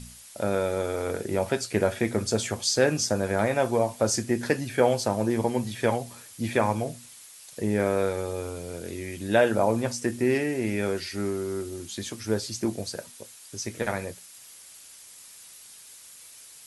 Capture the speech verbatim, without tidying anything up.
Euh, et en fait, ce qu'elle a fait comme ça sur scène, ça n'avait rien à voir. Enfin, c'était très différent, ça rendait vraiment différent, différemment. Et, euh, et là, elle va revenir cet été et euh, je, c'est sûr que je vais assister au concert, quoi. Ça, c'est clair et net.